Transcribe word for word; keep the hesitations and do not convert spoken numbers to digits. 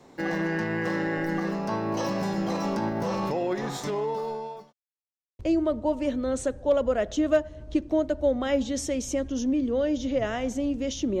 Em uma governança colaborativa que conta com mais de seiscentos milhões de reais em investimento.